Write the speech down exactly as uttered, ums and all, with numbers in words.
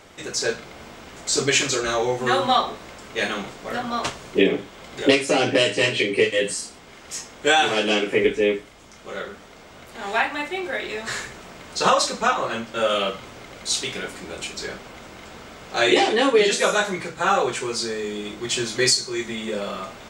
that said submissions are now over. No mo. Yeah, no mo. Whatever. No mo. Yeah. yeah. Next time, pay attention, kids. Yeah. You might not have a finger too. Whatever. I'll wag my finger at you. So how was Kapow? And uh, speaking of conventions, yeah. I, yeah, no, we just got back from Kapow, which was a, which is basically the uh,